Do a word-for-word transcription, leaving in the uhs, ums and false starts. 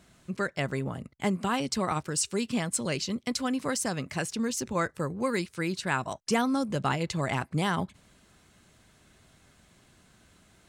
for everyone. And Viator offers free cancellation and twenty-four seven customer support for worry-free travel. Download the Viator app now.